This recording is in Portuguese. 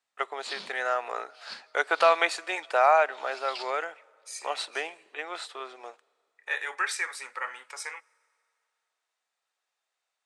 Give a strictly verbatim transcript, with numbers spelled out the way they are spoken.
pra eu comecei a treinar, mano. É que eu tava meio sedentário, mas agora... Sim, nossa, sim. bem, bem gostoso, mano. É, eu percebo, assim, pra mim tá sendo